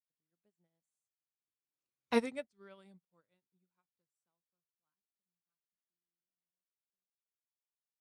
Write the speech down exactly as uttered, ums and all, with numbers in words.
to do your business? I think it's really important. You have to self-reflect and you have to be a little